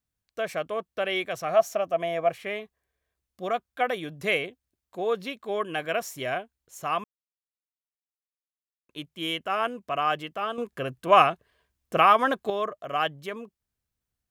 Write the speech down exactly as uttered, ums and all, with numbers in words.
सप्तशतोत्तरैकसहस्रतमे वर्षे पुरक्कड्युद्धे कोझिकोड्नगरस्य सामन्त् इत्येतान् पराजितान् कृत्वा त्रावणकोर् राज्यं